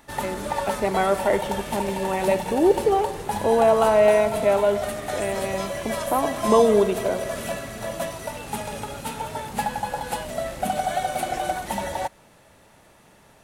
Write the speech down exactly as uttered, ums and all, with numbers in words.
Assim, a maior parte do caminho ela é dupla ou ela é aquelas, é, como se fala? Mão única?